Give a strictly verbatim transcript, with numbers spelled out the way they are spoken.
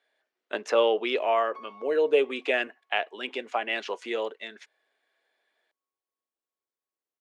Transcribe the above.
until we are Memorial Day weekend at Lincoln Financial Field in